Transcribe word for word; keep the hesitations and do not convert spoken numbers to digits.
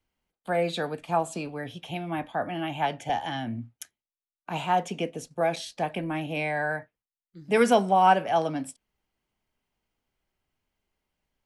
Frasier with Kelsey, where he came in my apartment and I had to um I had to get this brush stuck in my hair. There Mhm. was a lot of elements